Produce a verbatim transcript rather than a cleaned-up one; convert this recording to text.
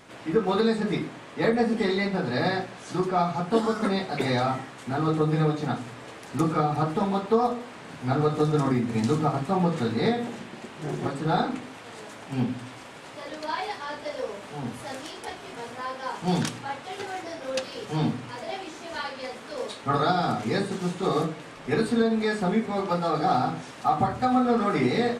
ಇದು ಮೊದಲನೇ ಸತಿ. ಎರಡನೇ ಸತಿ ಎಲ್ಲಿ ಅಂತಂದ್ರೆ ಲೂಕ ಹತ್ತೊಂಬತ್ತನೇ ಅಧ್ಯಾಯ ನಲ್ವತ್ತೊಂದನೇ ವಚನ. ಲೂಕ ಹತ್ತೊಂಬತ್ತು ನಲ್ವತ್ತೊಂದು ನೋಡಿದ್ರಿ. ಲೂಕ ಹತ್ತೊಂಬತ್ತರಲ್ಲಿ ವಚನ ಹ್ಮ್ ನೋಡ್ರ, ಯೇಸು ಕ್ರಿಸ್ತು ಯೆರೂಸಲೇಮಿಗೆ ಸಮೀಪವಾಗಿ ಬಂದವಾಗ ಆ ಪಟ್ಟಣವನ್ನು ನೋಡಿ